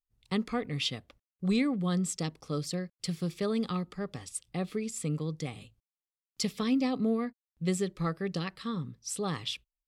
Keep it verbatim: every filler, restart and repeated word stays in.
and partnership, we're one step closer to fulfilling our purpose every single day. To find out more, visit parker.com slash